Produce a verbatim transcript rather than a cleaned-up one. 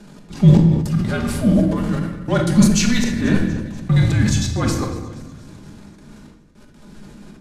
Four. Okay, four. Okay. Right, we've got some trees here. What we're going to do is just slice them.